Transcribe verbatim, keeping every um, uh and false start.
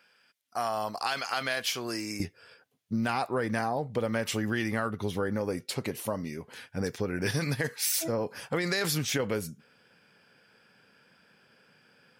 Um, I'm I'm actually not right now, but I'm actually reading articles where I know they took it from you and they put it in there. So, I mean, they have some showbiz.